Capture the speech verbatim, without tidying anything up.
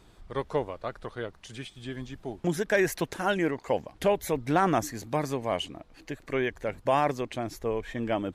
rockowa, tak? Trochę jak trzydzieści dziewięć i pół. Muzyka jest totalnie rockowa. To, co dla nas jest bardzo ważne w tych projektach, bardzo często sięgamy